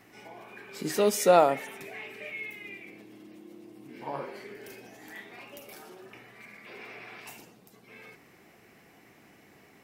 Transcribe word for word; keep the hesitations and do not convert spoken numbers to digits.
She's so soft. Mark.